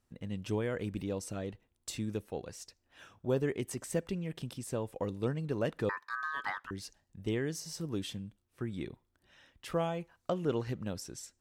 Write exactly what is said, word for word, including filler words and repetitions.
and enjoy our A B D L side to the fullest. Whether it's accepting your kinky self or learning to let go, there is a solution for you. Try a little hypnosis.